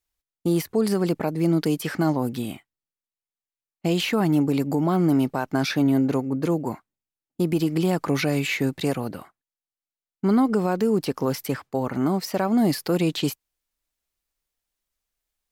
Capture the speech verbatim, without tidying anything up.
и использовали продвинутые технологии. А еще они были гуманными по отношению друг к другу и берегли окружающую природу. Много воды утекло с тех пор, но все равно история частично